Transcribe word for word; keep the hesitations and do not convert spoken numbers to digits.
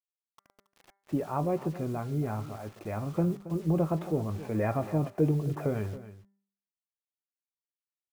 Sie arbeitete lange Jahre als Lehrerin und Moderatorin für Lehrerfortbildung in Köln.